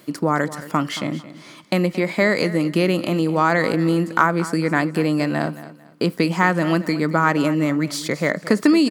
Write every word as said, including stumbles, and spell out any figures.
needs water to function. And if your hair isn't getting any water, it means obviously you're not getting enough if it hasn't went through your body and then reached your hair. Because to me,